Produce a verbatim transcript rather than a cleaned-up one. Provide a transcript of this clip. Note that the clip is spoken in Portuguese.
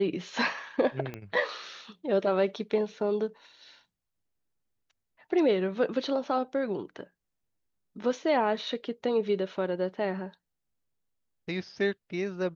Isso. Hum. Eu estava aqui pensando. Primeiro, vou vou te lançar uma pergunta. Você acha que tem vida fora da Terra? Tenho certeza